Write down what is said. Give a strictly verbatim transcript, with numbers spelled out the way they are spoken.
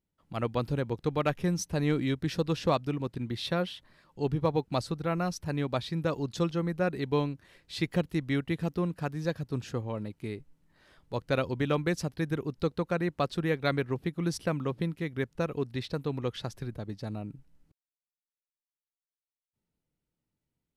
মানববন্ধনে বক্তব্য রাখেন স্থানীয় ইউপি সদস্য আব্দুল মতিন বিশ্বাস, অভিভাবক মাসুদ রানা, স্থানীয় বাসিন্দা উজ্জ্বল জমিদার এবং শিক্ষার্থী বিউটি খাতুন, খাদিজা খাতুন সহ অনেকে। বক্তারা অবিলম্বে ছাত্রীদের উত্ত্যক্তকারী পাচুরিয়া গ্রামের রফিকুল ইসলাম লফিনকে গ্রেপ্তার ও দৃষ্টান্তমূলক শাস্তির দাবি জানান।